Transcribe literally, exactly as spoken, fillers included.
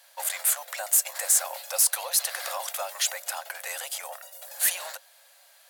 Auf dem Flugplatz in Dessau, das größte Gebrauchtwagenspektakel der Region. vierhundert